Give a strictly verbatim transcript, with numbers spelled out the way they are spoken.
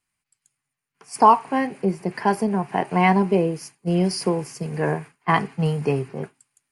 Stockman is the cousin of Atlanta-based neo-soul singer Anthony David.